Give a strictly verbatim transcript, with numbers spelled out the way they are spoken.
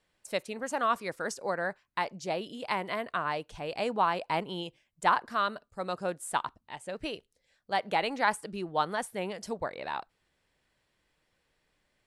It's fifteen percent off your first order at J-E-N-N-I-K-A-Y-N-E dot com, promo code S O P, S O P. Let getting dressed be one less thing to worry about.